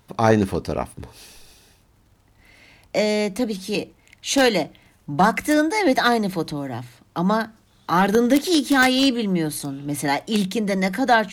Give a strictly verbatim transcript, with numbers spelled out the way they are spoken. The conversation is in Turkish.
Aynı fotoğraf mı? Ee, tabii ki şöyle baktığında evet aynı fotoğraf ama ardındaki hikayeyi bilmiyorsun. Mesela ilkinde ne kadar